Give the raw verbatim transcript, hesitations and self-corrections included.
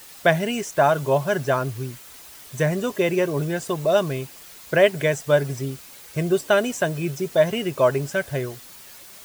पहिरीं स्टार गौहर जान हुई, जंहिं जो कैरियर उणिवीह सौ ॿ में फ्रेड गैसबर्ग जी हिंदुस्तानी संगीत जी पहिरीं रिकॉर्डिंग सां ठहियो।